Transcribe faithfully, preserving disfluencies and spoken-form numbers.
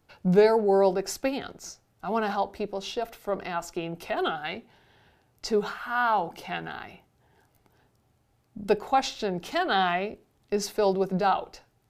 their world expands. I want to help people shift from asking, can I, to how can I? The question, can I, is filled with doubt.